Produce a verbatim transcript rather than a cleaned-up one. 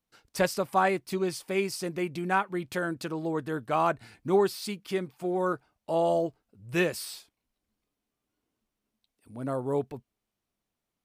testify it to his face, and they do not return to the Lord their God, nor seek him for all this. And when our rope of